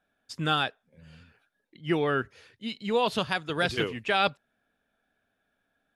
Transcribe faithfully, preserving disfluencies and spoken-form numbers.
It's not your, you, you also have the rest of your job.